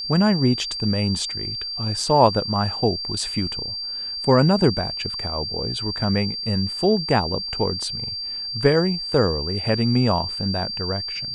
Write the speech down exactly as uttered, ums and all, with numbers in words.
When I reached the main street, I saw that my hope was futile, for another batch of cowboys were coming in full gallop towards me, very thoroughly heading me off in that direction.